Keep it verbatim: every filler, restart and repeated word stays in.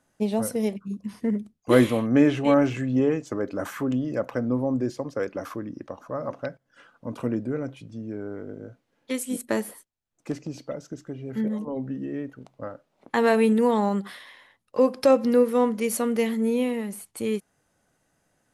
Les gens Ouais. se réveillent. Ouais, ils ont mai, juin, juillet, ça va être la folie. Après novembre, décembre, ça va être la folie. Et parfois, après, entre les deux, là, tu dis, euh, Qu'est-ce qui se passe? qu'est-ce qui se passe? Qu'est-ce que j'ai fait? On m'a Mhm. oublié et tout. Ouais. Ah bah oui, nous en octobre, novembre, décembre dernier, euh, c'était